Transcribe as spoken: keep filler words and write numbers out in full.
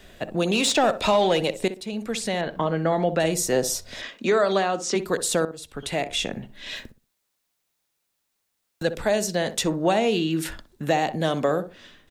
When you start polling at fifteen percent on a normal basis, you're allowed Secret Service protection. The president to waive that number